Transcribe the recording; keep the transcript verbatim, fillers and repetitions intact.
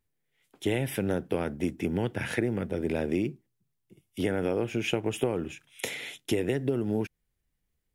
και έφερνα το αντίτιμο, τα χρήματα δηλαδή, για να τα δώσω στους Αποστόλους, και δεν τολμούσα